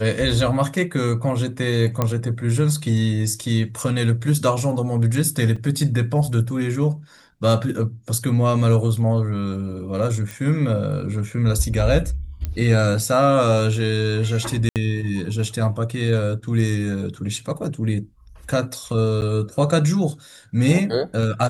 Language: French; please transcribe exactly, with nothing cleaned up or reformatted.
Et, et j'ai remarqué que quand j'étais quand j'étais plus jeune, ce qui ce qui prenait le plus d'argent dans mon budget, c'était les petites dépenses de tous les jours. Bah pu- euh, parce que moi malheureusement je voilà je fume euh, je fume la cigarette et euh, ça euh, j'ai j'ai acheté des j'ai acheté un paquet euh, tous les euh, tous les je sais pas quoi tous les quatre euh, trois quatre jours. Ok. Mais euh,